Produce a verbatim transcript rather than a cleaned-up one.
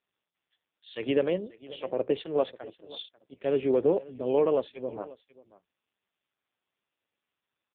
Seguidament es reparteixen les cartes i cada jugador valora la seva mà.